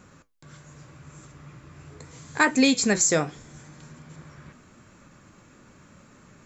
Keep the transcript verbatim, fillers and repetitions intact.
отлично все